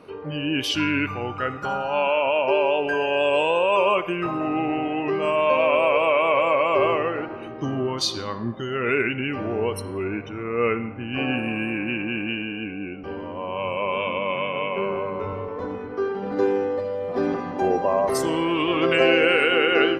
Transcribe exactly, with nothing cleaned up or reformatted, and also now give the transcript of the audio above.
你是否感到我的无奈？多想给你我最真的爱。我把思念